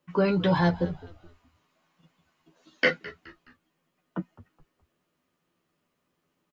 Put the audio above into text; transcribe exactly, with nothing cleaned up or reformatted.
going to happen.